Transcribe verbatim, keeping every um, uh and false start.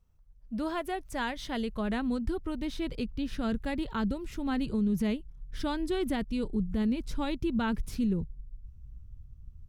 দুহাজার চার সালে করা মধ্যপ্রদেশের একটি সরকারি আদমশুমারি অনুযায়ী, সঞ্জয় জাতীয় উদ্যানে ছয়টি বাঘ ছিল।